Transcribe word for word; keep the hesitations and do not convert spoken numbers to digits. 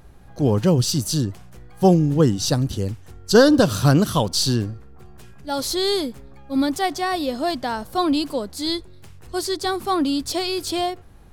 果肉细致，风味香甜，真的很好吃。老师，我们在家也会打凤梨果汁，或是将凤梨切一切，